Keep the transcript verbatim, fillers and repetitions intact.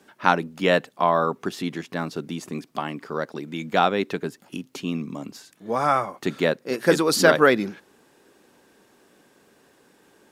how to get our procedures down so these things bind correctly. The agave took us eighteen months. Wow. To get Because it, it was separating. Right.